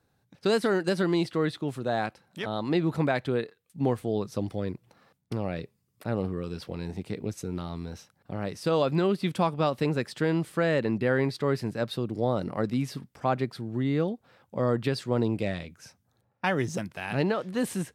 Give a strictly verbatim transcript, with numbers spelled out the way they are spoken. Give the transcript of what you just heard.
So that's our that's our mini story school for that. Yep. Um, maybe we'll come back to it more full at some point. All right. I don't know who wrote this one. What's the anonymous? All right. So I've noticed you've talked about things like Strin Fred and Daring Story since episode one. Are these projects real or are just running gags? I resent that. I know this is